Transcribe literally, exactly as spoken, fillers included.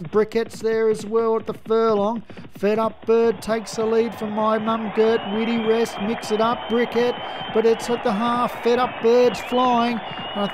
Briquette's there as well at the furlong. Fed Up Bird takes the lead from My Mum Gert. Witty Rest, Mix It Up, Briquette, but it's at the half. Fed Up Bird's flying.